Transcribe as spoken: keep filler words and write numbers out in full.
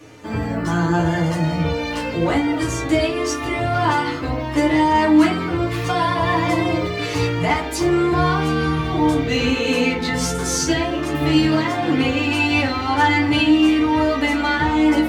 When this day is through, I hope that I will find that tomorrow will be just the same for you and me. All I need will be mine if